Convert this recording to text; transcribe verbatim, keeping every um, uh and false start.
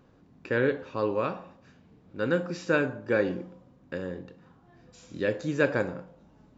Carrot Halwa Nanakusa Gayu and Yakizakana